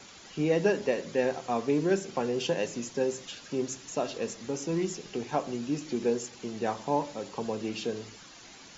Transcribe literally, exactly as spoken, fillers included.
He added that there are various financial assistance schemes such as bursaries to help needy students in their hall accommodation.